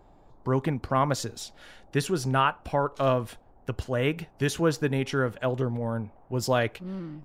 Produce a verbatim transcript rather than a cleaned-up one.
Broken promises. This was not part of the plague. This was the nature of Eldermourne, was like, mm.